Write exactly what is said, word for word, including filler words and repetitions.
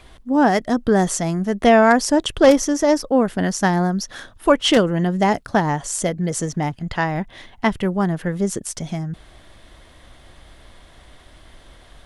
What a blessing that there are such places as orphan asylums for children of that class, said Missus McIntyre, after one of her visits to him.